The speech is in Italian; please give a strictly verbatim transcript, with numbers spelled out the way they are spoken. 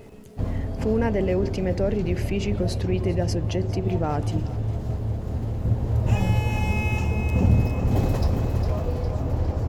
Fu una delle ultime torri di uffici costruite da soggetti privati.